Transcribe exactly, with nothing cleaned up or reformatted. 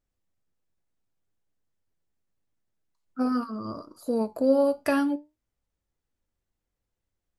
呃，火锅干